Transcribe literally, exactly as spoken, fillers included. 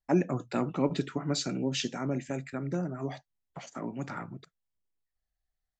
هل او أو جربت تروح مثلا ورشه عمل فيها الكلام ده؟ انا رحت، تحفه، او متعه متعه.